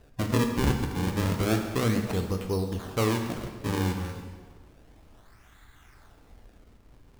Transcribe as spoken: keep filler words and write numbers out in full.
That will be so